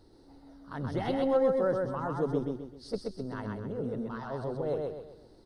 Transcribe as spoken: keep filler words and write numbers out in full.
On January first, Mars will be sixty-nine million miles away.